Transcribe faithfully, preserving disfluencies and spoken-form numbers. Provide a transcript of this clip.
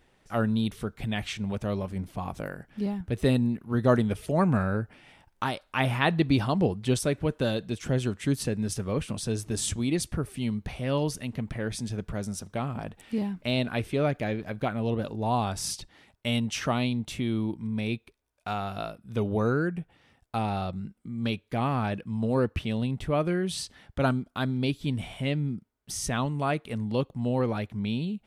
our need for connection with our loving Father. Yeah. But then regarding the former, I, I had to be humbled, just like what the, the Treasure of Truth said in this devotional. It says the sweetest perfume pales in comparison to the presence of God. Yeah. And I feel like I've, I've gotten a little bit lost in trying to make uh, the word, um, make God more appealing to others, but I'm I'm making him sound like and look more like me